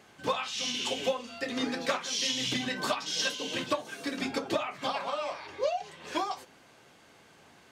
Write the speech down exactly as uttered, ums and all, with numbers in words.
Ton microphone, t'élimines de garde, t'élimines les bras, reste compétent que le big parle.